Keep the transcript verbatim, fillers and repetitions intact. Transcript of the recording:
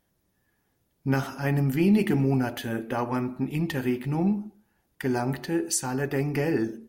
Nach einem wenige Monate dauernden Interregnum gelangte Sale d'Enghien